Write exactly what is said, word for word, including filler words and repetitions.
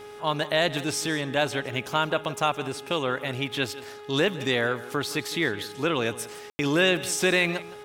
on the edge of the Syrian desert, and he climbed up on top of this pillar, and he just lived there for six years. Literally, it's, he lived sitting